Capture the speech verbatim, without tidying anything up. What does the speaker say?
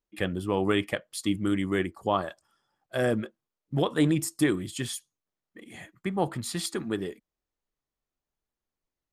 weekend as well. Really kept Steve Mooney really quiet. Um, what they need to do is just be more consistent with it.